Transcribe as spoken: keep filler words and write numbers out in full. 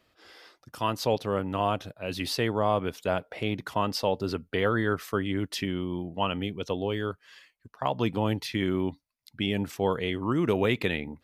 the consult or not. As you say, Rob, if that paid consult is a barrier for you to want to meet with a lawyer, you're probably going to be in for a rude awakening